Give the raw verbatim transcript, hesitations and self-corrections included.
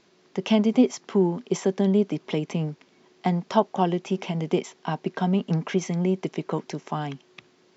the candidates pool is certainly depleting and top quality candidates are becoming increasingly difficult to find